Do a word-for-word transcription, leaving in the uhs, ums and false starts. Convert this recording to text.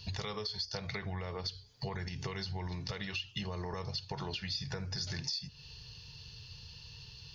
entradas están reguladas por editores voluntarios y valoradas por los visitantes del sitio.